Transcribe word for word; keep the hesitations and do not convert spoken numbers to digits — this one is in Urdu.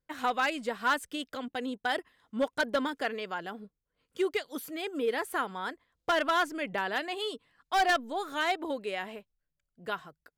ہوائی جہاز کی کمپنی پر مقدمہ کرنے والا ہوں کیونکہ اس نے میرا سامان پرواز میں ڈالا نہیں اور اب وہ غائب ہو گیا ہے۔ (گاہک)